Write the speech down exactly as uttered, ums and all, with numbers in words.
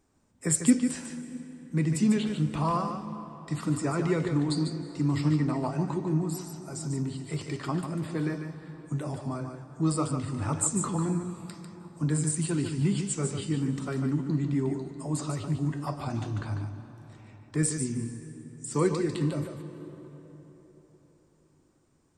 Es gibt medizinisch ein paar Differentialdiagnosen, die man schon genauer angucken muss, also nämlich echte Krampfanfälle und auch mal Ursachen, die vom Herzen kommen. Und das ist sicherlich nichts, was ich hier in einem drei Minuten Video ausreichend gut abhandeln kann. Deswegen sollte Ihr Kind auf